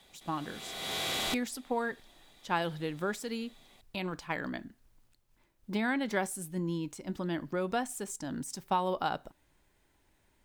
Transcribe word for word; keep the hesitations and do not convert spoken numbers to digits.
responders: peer support, childhood adversity, and retirement. Darren addresses the need to implement robust systems to follow up